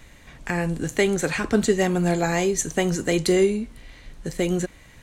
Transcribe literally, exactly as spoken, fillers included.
and the things that happen to them in their lives, the things that they do, the things